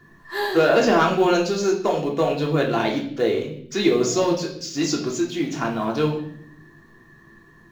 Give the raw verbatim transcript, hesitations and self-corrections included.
对，而且韩国人就是动不动就会来一杯，就有的时候就即使不是聚餐哦，就